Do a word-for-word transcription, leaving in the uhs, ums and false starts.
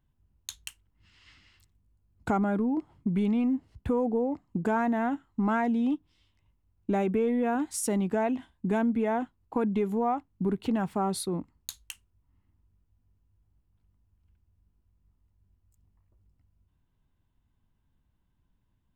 Cameroon, Benin, Togo, Ghana, Mali, Liberia, Senegal, Gambia, Cote d'Ivoire, Burkina Faso.